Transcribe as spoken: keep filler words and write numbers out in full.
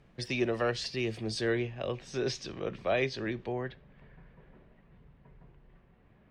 There's the University of Missouri Health System Advisory Board.